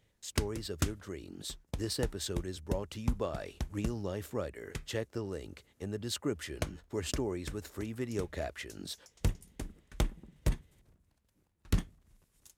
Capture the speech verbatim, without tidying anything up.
Stories of your dreams. This episode is brought to you by Real Life Writer. Check the link in the description for stories with free video captions.